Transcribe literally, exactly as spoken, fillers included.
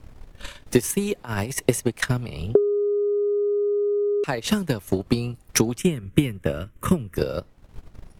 The sea ice is becoming 海上的浮冰逐渐变得空格。